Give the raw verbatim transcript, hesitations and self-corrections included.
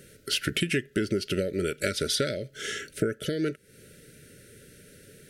Strategic Business Development at S S L, for a comment